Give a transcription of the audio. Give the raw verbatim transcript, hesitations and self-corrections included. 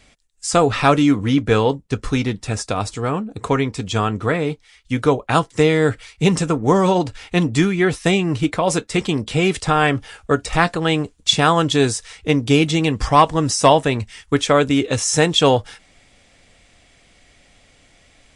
So how do you rebuild depleted testosterone? According to John Gray, you go out there into the world and do your thing. He calls it taking cave time or tackling challenges, engaging in problem solving, which are the essential